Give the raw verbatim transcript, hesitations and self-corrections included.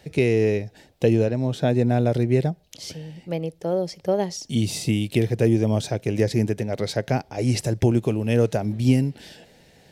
que te ayudaremos a llenar la Riviera. Sí, venid todos y todas. Y si quieres que te ayudemos a que el día siguiente tengas resaca, ahí está el público lunero también